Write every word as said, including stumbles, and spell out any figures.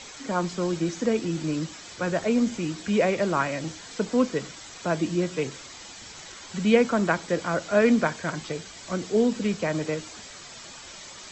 Council yesterday evening by the A N C P A Alliance, supported by the E F F. The D A conducted our own background check on all three candidates